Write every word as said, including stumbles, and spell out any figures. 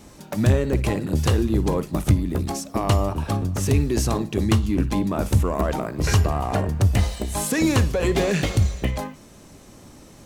Man, I cannot tell you what my feelings are. Sing the song to me, you'll be my Fräulein star. Sing it, baby!